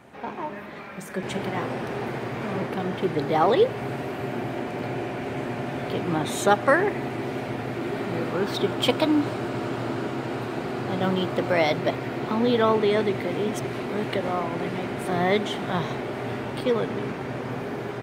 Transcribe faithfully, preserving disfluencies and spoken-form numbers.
Bye. Let's go check it out. We'll come to the deli. Get my supper. Roasted chicken. I don't eat the bread, but I'll eat all the other goodies. Look at all. They make fudge. Ugh, killing me.